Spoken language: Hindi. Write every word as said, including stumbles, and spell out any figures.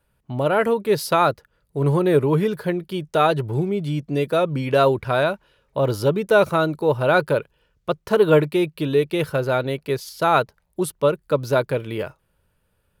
मराठों के साथ, उन्होंने रोहिलखंड की ताज भूमि जीतने का बीड़ा उठाया और ज़बीता खान को हराकर पत्थरगढ़ के किले के खजाने के साथ उस पर कब्ज़ा कर लिया।